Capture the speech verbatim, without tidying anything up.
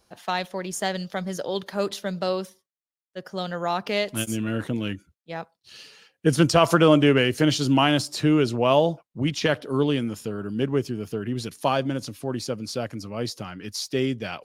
At five forty-seven from his old coach from both the Kelowna Rockets and the American League. Yep. It's been tough for Dylan Dubé. He finishes minus two as well. We checked early in the third or midway through the third. He was at five minutes and forty-seven seconds of ice time. It stayed that